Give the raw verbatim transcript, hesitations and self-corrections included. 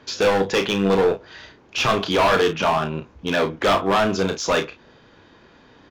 still taking little chunky yardage on, you know, gut runs, and it's like,